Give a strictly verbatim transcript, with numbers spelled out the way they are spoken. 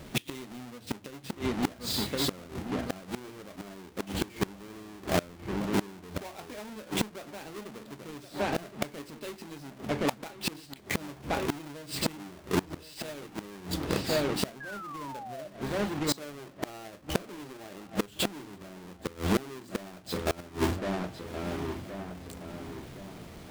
State University. Yes. Okay. So, yeah, I do hear about my education really, uh, really well, I think I want to talk about that a little bit, because that, okay, so Dayton is a okay, Baptist kind of Baptist university. So, so, so where did you end up there? Where did you so, uh, part of the reason why, there's two reasons why I ended up there. One is that, uh, is that, uh, is that, uh,